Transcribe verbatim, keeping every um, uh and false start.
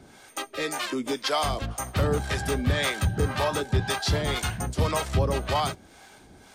and do your job. Irv is the name. Ben Baller did the chain. Torn off for the watch.